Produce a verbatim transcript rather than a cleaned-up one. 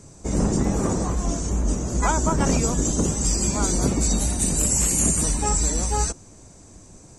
Ah, pa Rio. Mana?